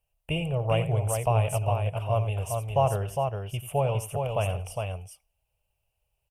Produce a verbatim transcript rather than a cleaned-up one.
Being a right-wing spy among the communist plotters, he foils their plans.